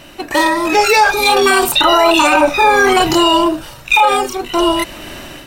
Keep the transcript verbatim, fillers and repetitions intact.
Then you're my spoiler hooligan, friends with me.